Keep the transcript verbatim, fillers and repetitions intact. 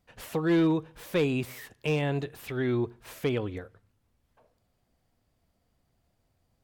through faith and through failure.